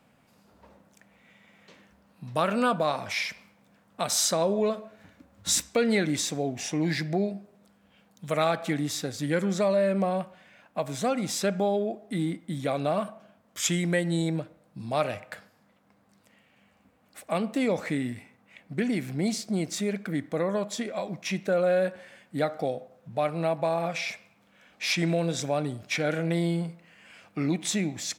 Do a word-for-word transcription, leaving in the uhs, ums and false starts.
Barnabáš a Saul splnili svou službu, vrátili se z Jeruzaléma a vzali sebou i Jana příjmením Marek. V Antiochii byli v místní církvi proroci a učitelé jako Barnabáš, Šimon zvaný Černý, Lucius